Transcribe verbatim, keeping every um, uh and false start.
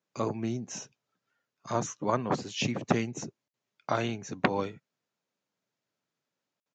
“Oh, means?” asked one of the chieftains, eyeing the boy.